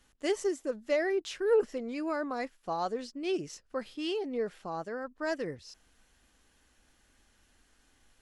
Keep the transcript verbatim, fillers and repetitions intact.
This is the very truth, and you are my father's niece, for he and your father are brothers.